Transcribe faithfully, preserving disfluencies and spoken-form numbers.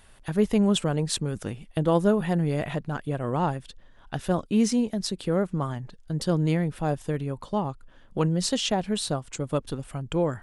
Everything was running smoothly, and although Henriette had not yet arrived, I felt easy and secure of mind until nearing five thirty o'clock, when Missus Shadd herself drove up to the front door.